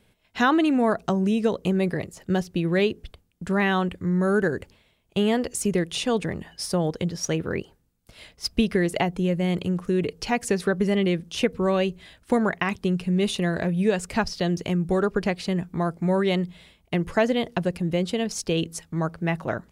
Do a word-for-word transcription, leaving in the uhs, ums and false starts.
How many more illegal immigrants must be raped, drowned, murdered, and see their children sold into slavery? Speakers at the event include Texas Representative Chip Roy, former acting commissioner of U S Customs and Border Protection Mark Morgan, and President of the Convention of States Mark Meckler.